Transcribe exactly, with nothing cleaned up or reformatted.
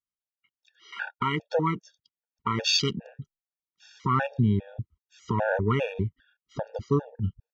I thought I shouldn't frighten you far away from the food.